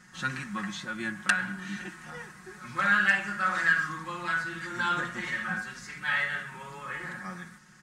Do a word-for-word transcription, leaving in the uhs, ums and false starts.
संगीत भविष्य अभियान प्रणाली हुँदै मलाई लाग्छ तपाईहरु रूपम वासुदेवको नाम चाहिँ हेर्नु सिक्न आएन म हैन